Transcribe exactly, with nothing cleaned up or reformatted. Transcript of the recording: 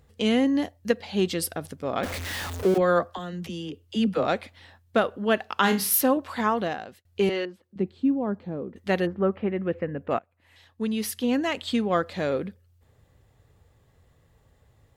in the pages of the book or on the ebook. But what I'm so proud of is the Q R code that is located within the book. When you scan that Q R code,